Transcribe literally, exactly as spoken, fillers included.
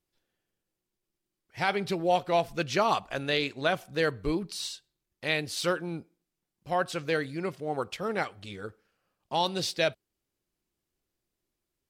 having to walk off the job, and they left their boots and certain parts of their uniform or turnout gear on the step.